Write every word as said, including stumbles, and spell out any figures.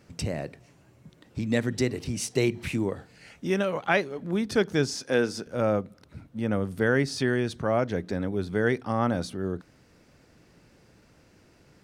Ted. He never did it. He stayed pure. You know, I we took this as uh, you know, a very serious project, and it was very honest. We were